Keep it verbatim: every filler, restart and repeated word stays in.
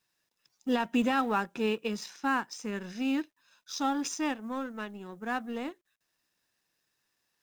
La piragua que es fa servir sol ser molt maniobrable